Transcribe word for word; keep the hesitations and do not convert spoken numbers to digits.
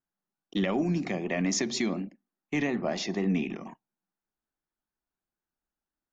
La única gran excepción era el valle del Nilo.